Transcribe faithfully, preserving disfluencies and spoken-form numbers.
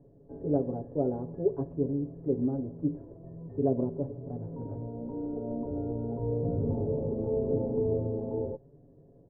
ce laboratoire-là pour acquérir pleinement le titre de laboratoire supranational.